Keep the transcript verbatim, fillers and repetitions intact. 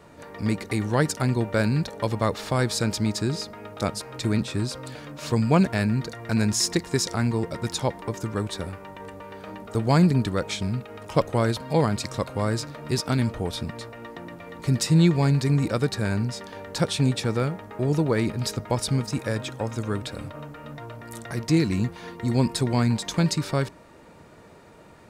Make a right angle bend of about five centimeters, that's two inches, from one end and then stick this angle at the top of the rotor. The winding direction, clockwise or anti-clockwise, is unimportant. Continue winding the other turns, touching each other all the way into the bottom of the edge of the rotor. Ideally, you want to wind twenty-five